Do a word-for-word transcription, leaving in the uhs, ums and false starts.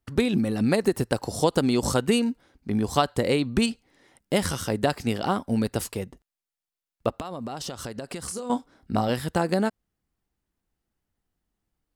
במקביל מלמדת את הכוחות המיוחדים, במיוחד תאי B, איך החיידק נראה ומתפקד. בפעם הבאה שהחיידק יחזור, מערכת ההגנה